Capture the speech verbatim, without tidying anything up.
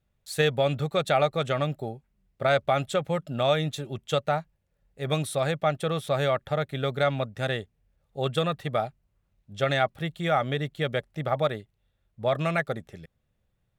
ସେ ବନ୍ଧୁକଚାଳକ ଜଣଙ୍କୁ ପ୍ରାୟ ପାଞ୍ଚ ଫୁଟ୍ ନଅ ଇଞ୍ଚ୍ ଉଚ୍ଚତା ଏବଂ ଶହେପାଞ୍ଚ ରୁ ଶହେଅଠର କିଲୋଗ୍ରାମ୍ ମଧ୍ୟରେ ଓଜନ ଥିବା ଜଣେ ଆଫ୍ରିକୀୟ ଆମେରିକୀୟ ବ୍ୟକ୍ତି ଭାବରେ ବର୍ଣ୍ଣନା କରିଥିଲେ ।